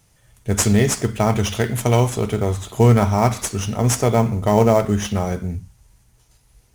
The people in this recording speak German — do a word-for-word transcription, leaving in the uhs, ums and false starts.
Der zunächst geplante Streckenverlauf sollte das Gröner Hart zwischen Amsterdam und Gouda durchschneiden.